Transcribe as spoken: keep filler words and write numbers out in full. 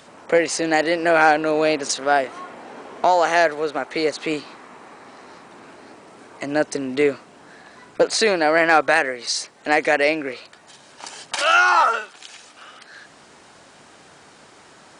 Pretty soon I didn't know how no way to survive. All I had was my P S P and nothing to do. But soon I ran out of batteries and I got angry.